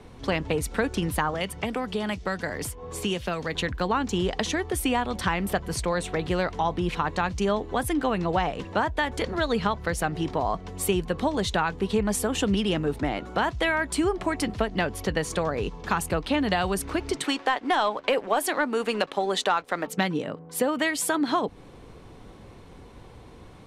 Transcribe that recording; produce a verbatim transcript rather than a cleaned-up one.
plant-based protein salads, and organic burgers. C F O Richard Galanti assured the Seattle Times that the store's regular all-beef hot dog deal wasn't going away, but that didn't really help for some people. Save the Polish Dog became a social media movement, but there are two important footnotes to this story. Costco Canada was quick to tweet that no, it wasn't removing the Polish Dog from its menu, so there's some hope.